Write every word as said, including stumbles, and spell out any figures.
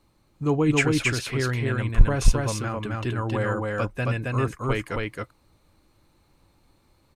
The waitress, the waitress was carrying, was carrying an impressive, an impressive amount of dinnerware, but then but an then earthquake, earthquake